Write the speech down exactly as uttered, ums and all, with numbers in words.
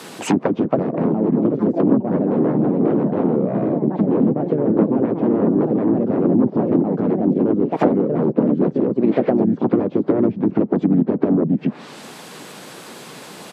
possibilitatea modificării.